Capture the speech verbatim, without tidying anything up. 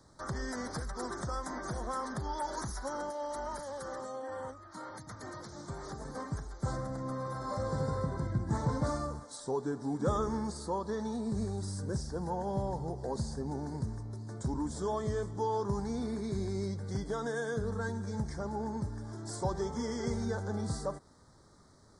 ساده بودن ساده نیست، مثل ما آسمون تو روزای بارونی دیدن رنگین کمون. سادگی یعنی صف